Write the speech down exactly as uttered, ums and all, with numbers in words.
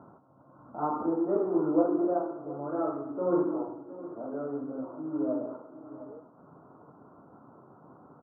aprender de un lugar que era memorable, histórico, la gloria de la